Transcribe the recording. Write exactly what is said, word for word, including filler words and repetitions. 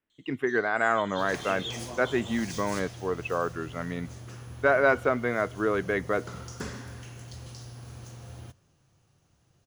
he can figure that out on the right side. That's a huge bonus for the Chargers. I mean, that that's something that's really big. But